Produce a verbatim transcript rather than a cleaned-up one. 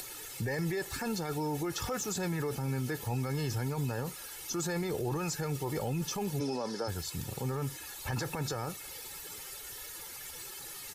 냄비에 탄 자국을 철수세미로 닦는데 건강에 이상이 없나요? 수세미 옳은 사용법이 엄청 궁금합니다 하셨습니다. 오늘은 반짝반짝